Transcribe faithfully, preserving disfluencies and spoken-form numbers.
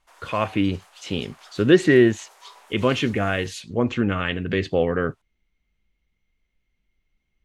coffee team. So this is a bunch of guys, one through nine in the baseball order,